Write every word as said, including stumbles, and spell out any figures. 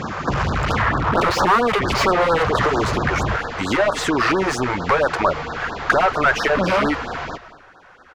Руслан Революционный. Я всю жизнь Бэтмен. Как начать жить?